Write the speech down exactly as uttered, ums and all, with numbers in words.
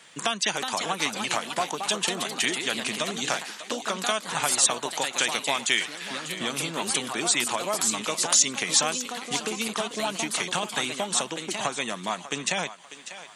唔單止係台灣嘅議題，包括爭取民主、人權等議題，都更加係受到國際嘅關注。楊憲宏仲表示，台灣唔能夠獨善其身，亦都應該關注其他地方受到迫害嘅人民，並且係